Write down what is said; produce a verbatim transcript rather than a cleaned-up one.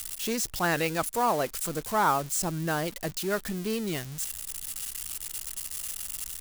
She's planning a frolic for the crowd some night at your convenience.